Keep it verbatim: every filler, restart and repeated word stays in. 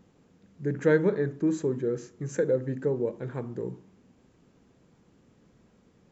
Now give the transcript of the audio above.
the driver and two soldiers inside the vehicle were unharmed though